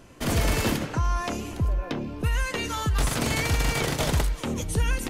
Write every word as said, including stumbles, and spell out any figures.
I burning on my skin. It turns